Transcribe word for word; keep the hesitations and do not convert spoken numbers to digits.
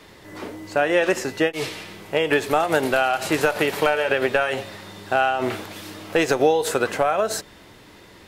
So yeah, this is Jenny, Andrew's mum, and uh, she's up here flat out every day. Um, these are walls for the trailers.